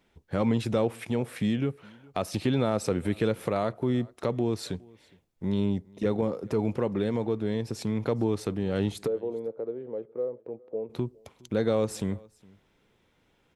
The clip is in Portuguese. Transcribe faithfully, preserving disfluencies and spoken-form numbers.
realmente dar o fim ao filho assim que ele nasce, sabe? Ver que ele é fraco e acabou-se. E tem alguma, tem algum problema, alguma doença, assim, acabou, sabe? A gente tá evoluindo cada vez mais pra, pra um ponto legal, assim.